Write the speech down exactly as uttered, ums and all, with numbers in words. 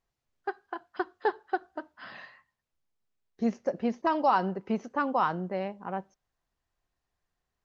비슷, 비슷한 거 안 돼. 비슷한 거 안 돼. 알았지?